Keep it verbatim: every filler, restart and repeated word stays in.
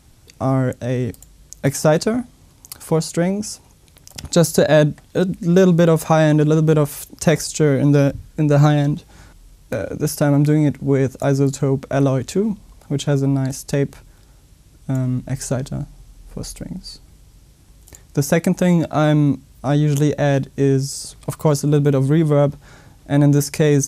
are a exciter for strings, just to add a little bit of high end, a little bit of texture in the in the high end. Uh, this time I'm doing it with iZotope Alloy two, which has a nice tape um, exciter for strings. The second thing I'm I usually add is, of course, a little bit of reverb, and in this case